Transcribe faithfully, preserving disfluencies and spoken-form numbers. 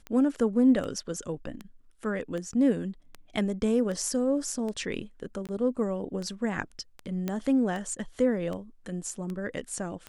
One of the windows was open, for it was noon, and the day was so sultry that the little girl was wrapped in nothing less ethereal than slumber itself.